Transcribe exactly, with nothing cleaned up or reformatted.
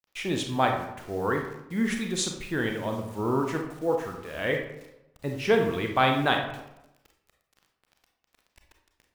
is migratory, usually disappearing on the verge of quarter day, and generally by night.